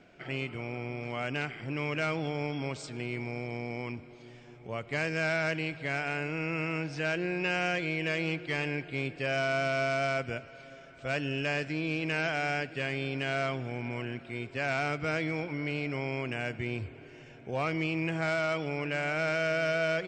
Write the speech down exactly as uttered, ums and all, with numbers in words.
ونحن له مسلمون وكذلك أنزلنا إليك الكتاب فالذين آتيناهم الكتاب يؤمنون به ومن هؤلاء